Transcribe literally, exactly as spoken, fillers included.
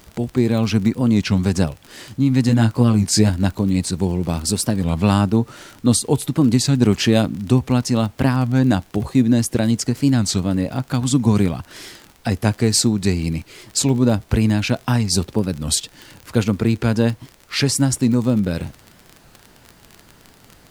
Popieral, že by o niečom vedel. Ním vedená koalícia nakoniec vo voľbách zostavila vládu, no s odstupom desaťročia doplatila práve na pochybné stranické financovanie a kauzu Gorila. Aj také sú dejiny. Sloboda prináša aj zodpovednosť. V každom prípade šestnásteho november